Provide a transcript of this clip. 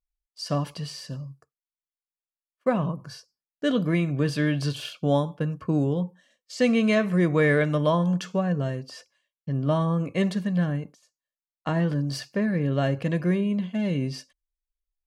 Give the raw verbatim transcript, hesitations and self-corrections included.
soft as silk. Frogs, little green wizards of swamp and pool, singing everywhere in the long twilights and long into the nights, islands fairy-like in a green haze,